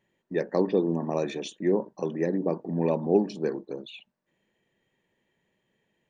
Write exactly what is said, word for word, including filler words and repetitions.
i a causa d'una mala gestió el diari va acumular molts deutes.